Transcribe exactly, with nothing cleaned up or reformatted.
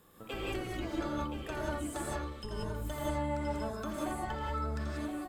Et si j'en comme ça pour faire